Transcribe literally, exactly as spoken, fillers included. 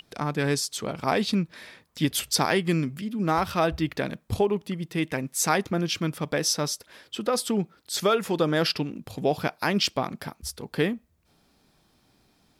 A D H S zu erreichen, dir zu zeigen, wie du nachhaltig deine Produktivität, dein Zeitmanagement verbesserst, sodass du zwölf oder mehr Stunden pro Woche einsparen kannst, okay?